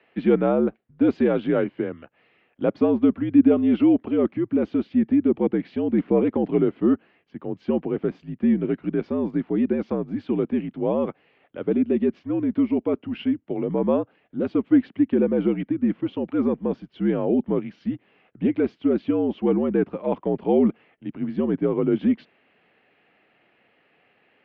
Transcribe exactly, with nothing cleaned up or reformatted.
régionale de C H G A F M. L'absence de pluie des derniers jours préoccupe la Société de protection des forêts contre le feu. Ces conditions pourraient faciliter une recrudescence des foyers d'incendie sur le territoire. La vallée de la Gatineau n'est toujours pas touchée pour le moment. La SOFE explique que la majorité des feux sont présentement situés en Haute-Mauricie. Bien que la situation soit loin d'être hors contrôle, les prévisions météorologiques